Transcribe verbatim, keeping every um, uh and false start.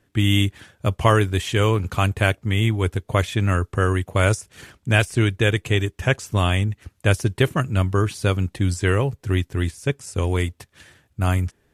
be a part of the show and contact me with a question or a prayer request. And that's through a dedicated text line. That's a different number, seven two zero, three three six, zero eight nine.